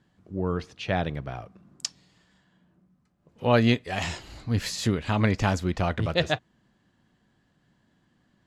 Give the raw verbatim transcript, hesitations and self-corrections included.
worth chatting about? Well, you, uh, we've shoot. How many times have we talked about yeah. this?